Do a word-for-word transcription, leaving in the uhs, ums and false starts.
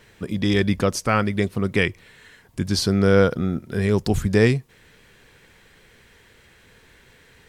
Ideeën die ik had staan, ik denk van oké, okay, dit is een, uh, een, een heel tof idee.